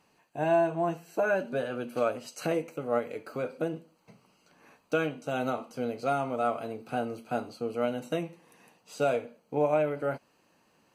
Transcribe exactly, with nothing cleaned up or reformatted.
Uh, my third bit of advice, take the right equipment. Don't turn up to an exam without any pens, pencils or anything. So, what I would recommend